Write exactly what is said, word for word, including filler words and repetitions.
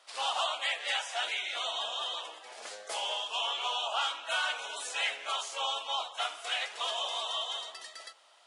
Cojones le ha salido, todos los andaluces no somos tan frescos.